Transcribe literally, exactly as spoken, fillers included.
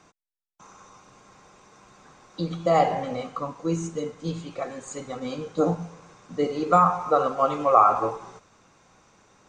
Il termine con cui si identifica l'insediamento deriva dall'omonimo lago.